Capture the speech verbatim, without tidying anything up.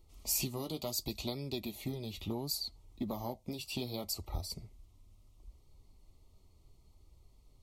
Sie wurde das beklemmende Gefühl nicht los, überhaupt nicht hierher zu passen.